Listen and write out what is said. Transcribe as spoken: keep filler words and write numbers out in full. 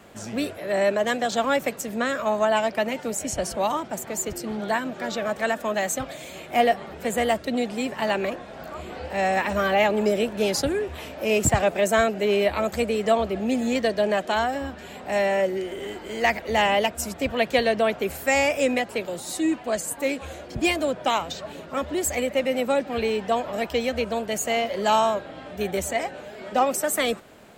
Oui, euh, Mme Bergeron, effectivement, on va la reconnaître aussi ce soir parce que c'est une dame, quand j'ai rentré à la Fondation, elle faisait la tenue de livre à la main. Euh, avant l'ère numérique, bien sûr, et ça représente des entrées des dons, des milliers de donateurs, euh, la, la, l'activité pour laquelle le don a été fait, émettre les reçus, poster, puis bien d'autres tâches. En plus, elle était bénévole pour les dons, recueillir des dons de décès lors des décès. Donc ça, ça implique